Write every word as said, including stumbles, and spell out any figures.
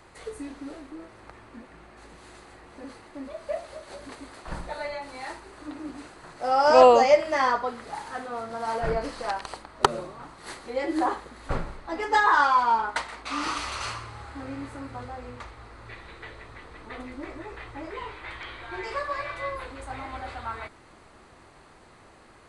Kalayan niya? Oh, so ayan na. Pag ano, nalalayang siya. Ayan na. Ang ganda! Malinis ang palay. Ayan na. Hindi na po. Hindi na mo na siya mga.